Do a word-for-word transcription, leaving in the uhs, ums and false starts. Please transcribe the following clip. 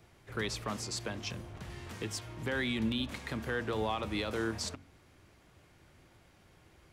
race front suspension. It's very unique compared to a lot of the other